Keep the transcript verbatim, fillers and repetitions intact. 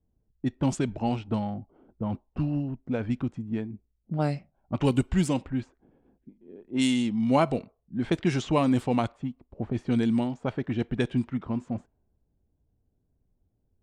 étend ses branches dans, dans toute la vie quotidienne. Ouais. En tout cas, de plus en plus. Et moi, bon, le fait que je sois en informatique professionnellement, ça fait que j'ai peut-être une plus grande sensibilité.